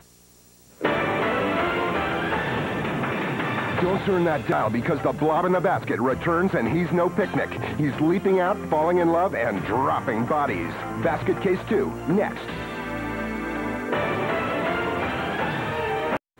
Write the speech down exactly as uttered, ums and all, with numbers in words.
Don't turn that dial because the blob in the basket returns and he's no picnic. He's leaping out, falling in love, and dropping bodies. Basket Case two, next.